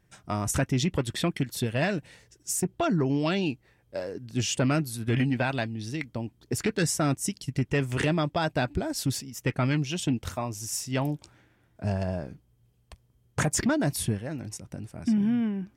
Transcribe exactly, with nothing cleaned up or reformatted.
en stratégie production culturelle, c'est pas loin euh, justement du, de l'univers de la musique. Donc, est-ce que tu as senti que tu n'étais vraiment pas à ta place ou c'était quand même juste une transition euh, pratiquement naturelle d'une certaine façon? Mm-hmm.